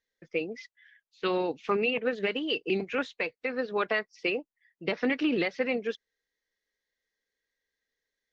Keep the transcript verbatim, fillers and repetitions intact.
things. So for me, it was very introspective is what I'd say. Definitely lesser introspective.